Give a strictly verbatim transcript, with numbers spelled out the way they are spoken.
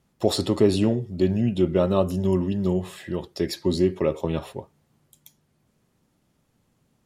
Pour cette occasion, des nus de Bernardino Luino furent exposés pour la première fois.